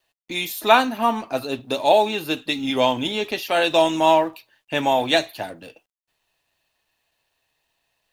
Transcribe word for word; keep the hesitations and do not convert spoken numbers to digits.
ایسلند هم از ادعای ضد ایرانی کشور دانمارک حمایت کرده.